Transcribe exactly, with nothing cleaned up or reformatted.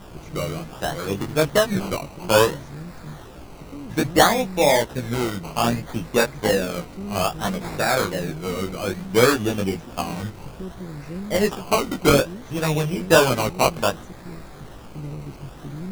That doesn't suck, but the downfall to me trying to get there uh, on a Saturday is a very limited time. And it's hard to, you know, when you go, and I'll talk about